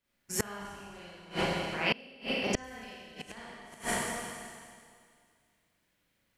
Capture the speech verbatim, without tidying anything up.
exhausting way to live, right? It doesn't make any sense.